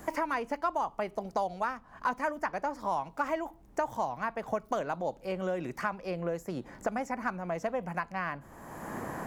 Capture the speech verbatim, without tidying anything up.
ทำไมฉันก็บอกไปตรงๆว่าเอาถ้ารู้จักกับเจ้าของก็ให้ลูกเจ้าของอ่ะเป็นคนเปิดระบบเองเลยหรือทำเองเลยสิจะไม่ให้ฉันทำทำไมฉันเป็นพนักงาน